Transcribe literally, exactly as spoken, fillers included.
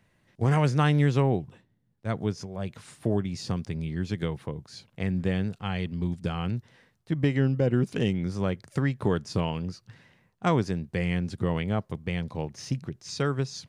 when I was nine years old. That was like forty-something years ago, folks. And then I had moved on to bigger and better things, like three-chord songs. I was in bands growing up, a band called Secret Service.